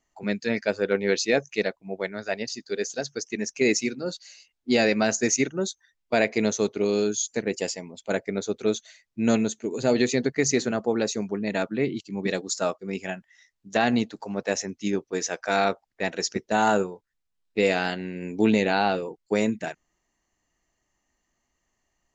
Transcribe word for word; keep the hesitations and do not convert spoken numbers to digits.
documento en el caso de la universidad, que era como, bueno, Daniel, si tú eres trans, pues tienes que decirnos y además decirnos para que nosotros te rechacemos, para que nosotros no nos... pro- O sea, yo siento que sí es una población vulnerable y que me hubiera gustado que me dijeran, Dani, ¿tú cómo te has sentido? Pues acá te han respetado, te han vulnerado, cuentan.